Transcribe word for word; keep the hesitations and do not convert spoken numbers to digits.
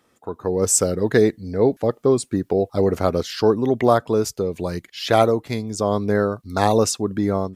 Krakoa said, okay, nope, fuck those people. I would have had a short little blacklist of like Shadow Kings on there. Malice would be on